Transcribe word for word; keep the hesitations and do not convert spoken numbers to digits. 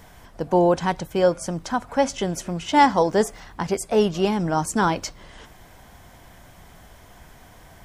The board had to field some tough questions from shareholders at its A G M last night.